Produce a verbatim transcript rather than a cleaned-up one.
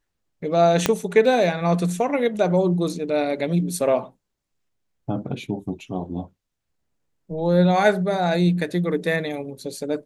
يبقى شوفوا كده، يعني لو تتفرج ابدأ بأول جزء، ده جميل بصراحة. هبقى أشوف إن شاء الله. ولو عايز بقى أي كاتيجوري تاني أو مسلسلات